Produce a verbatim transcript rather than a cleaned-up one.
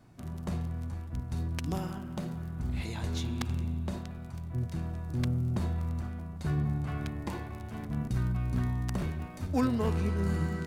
말해야지. 울먹이는